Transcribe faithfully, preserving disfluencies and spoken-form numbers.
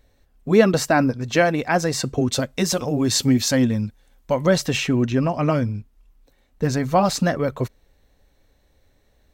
We understand that the journey as a supporter isn't always smooth sailing, but rest assured you're not alone. There's a vast network of